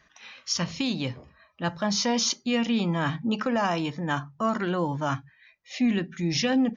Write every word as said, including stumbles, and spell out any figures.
Sa fille, la princesse Irina Nikolaïevna Orlova, fut le plus jeune